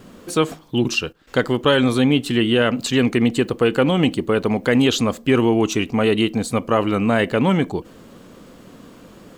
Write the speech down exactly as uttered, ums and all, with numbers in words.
лучше. Как вы правильно заметили, я член комитета по экономике, поэтому, конечно, в первую очередь моя деятельность направлена на экономику.